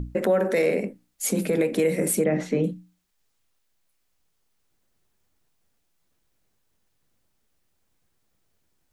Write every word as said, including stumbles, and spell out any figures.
deporte, si es que le quieres decir así.